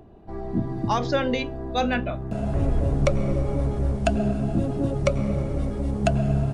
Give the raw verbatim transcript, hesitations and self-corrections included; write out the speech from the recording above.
Option D Karnataka.